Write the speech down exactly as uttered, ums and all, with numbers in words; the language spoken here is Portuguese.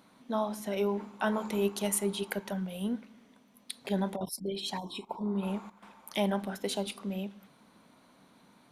Nossa, eu anotei aqui essa dica também, que eu não posso deixar de comer. É, não posso deixar de comer.